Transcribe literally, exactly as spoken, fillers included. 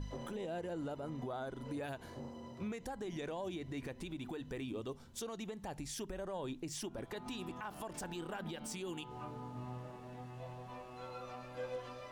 nucleare all'avanguardia. Metà degli eroi e dei cattivi di quel periodo sono diventati supereroi e super cattivi a forza di radiazioni.